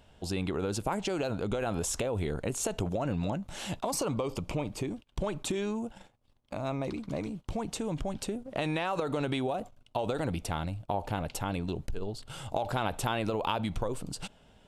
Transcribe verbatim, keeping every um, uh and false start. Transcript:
and get rid of those. If I go down, go down to the scale here, it's set to one and one. I'm gonna set them both to zero point two. zero point two, uh, maybe, maybe zero point two and zero point two. And now they're gonna be what? Oh, they're gonna be tiny. All kind of tiny little pills. All kind of tiny little ibuprofens.